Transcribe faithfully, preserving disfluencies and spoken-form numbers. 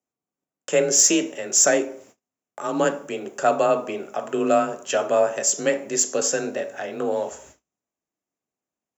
Ken Seet and Syed Ahmad bin Bakar Bin Abdullah Jabbar has met this person that I know of.